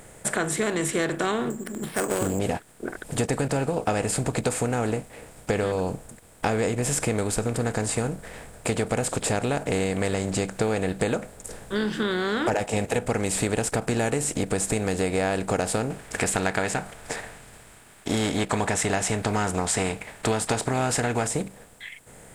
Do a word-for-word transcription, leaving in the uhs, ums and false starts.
las canciones, ¿cierto? Es algo... Mira, yo te cuento algo, a ver, es un poquito funable, pero a ve- hay veces que me gusta tanto una canción que yo para escucharla eh, me la inyecto en el pelo Ujú. para que entre por mis fibras capilares y pues tin, me llegue al corazón que está en la cabeza y, y como que así la siento más, no sé. ¿Tú has, tú has probado hacer algo así?